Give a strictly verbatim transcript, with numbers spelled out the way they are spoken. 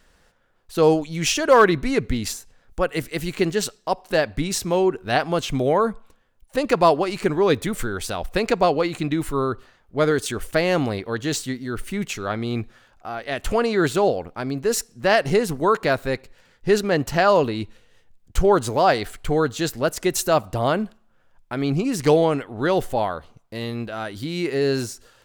So you should already be a beast, but if, if you can just up that beast mode that much more, think about what you can really do for yourself. Think about what you can do for whether it's your family or just your, your future. I mean, uh, at twenty years old, I mean, this that his work ethic, his mentality towards life, towards just let's get stuff done, I mean, he's going real far. And uh, he is